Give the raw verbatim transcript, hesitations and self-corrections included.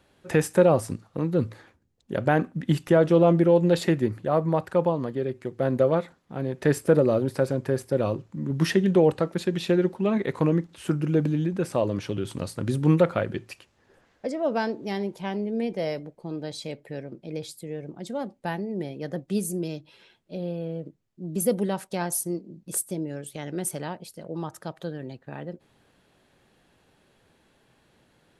Testere alsın. Anladın? Ya ben ihtiyacı olan biri olduğunda şey diyeyim. Ya bir matkap alma, gerek yok. Bende var. Hani testere lazım. İstersen testere al. Bu şekilde ortaklaşa bir şeyleri kullanarak ekonomik sürdürülebilirliği de sağlamış oluyorsun aslında. Biz bunu da kaybettik. Acaba ben yani kendimi de bu konuda şey yapıyorum, eleştiriyorum. Acaba ben mi ya da biz mi e, bize bu laf gelsin istemiyoruz. Yani mesela işte o matkaptan örnek verdim.